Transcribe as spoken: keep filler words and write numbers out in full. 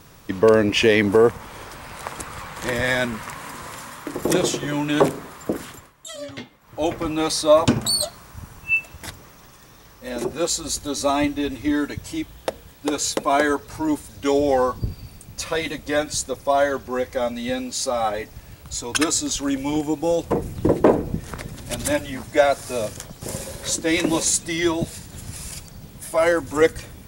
burn chamber. And this unit, you open this up, and this is designed in here to keep this fireproof door tight against the fire brick on the inside. So this is removable, and then you've got the stainless steel fire brick